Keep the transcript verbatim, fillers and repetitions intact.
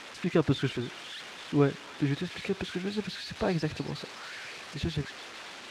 expliquer un peu ce que je faisais. Ouais, je vais t'expliquer un peu ce que je faisais parce que c'est pas exactement ça. Déjà, j'ai